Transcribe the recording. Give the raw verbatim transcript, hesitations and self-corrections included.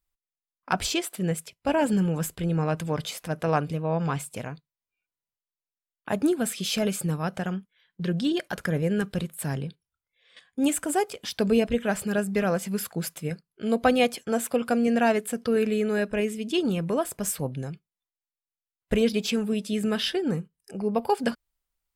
Общественность по-разному воспринимала творчество талантливого мастера. Одни восхищались новатором, другие откровенно порицали. Не сказать, чтобы я прекрасно разбиралась в искусстве, но понять, насколько мне нравится то или иное произведение, была способна. Прежде чем выйти из машины, глубоко вдохнула